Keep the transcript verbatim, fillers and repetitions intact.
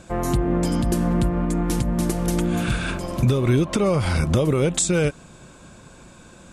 Dobro jutro, dobro veče.